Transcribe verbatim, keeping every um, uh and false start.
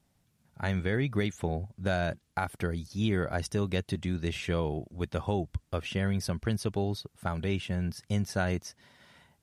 I'm very grateful that after a year, I still get to do this show with the hope of sharing some principles, foundations, insights,